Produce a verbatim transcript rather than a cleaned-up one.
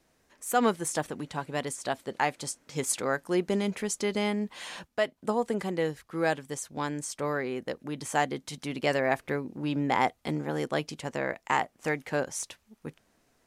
Some of the stuff that we talk about is stuff that I've just historically been interested in, but the whole thing kind of grew out of this one story that we decided to do together after we met and really liked each other at Third Coast, which